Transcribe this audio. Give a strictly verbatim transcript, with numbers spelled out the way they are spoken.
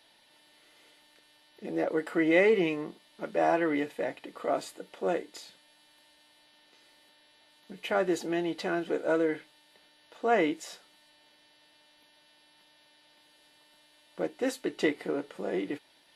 and that we're creating a battery effect across the plates. We've tried this many times with other plates, but this particular plate, if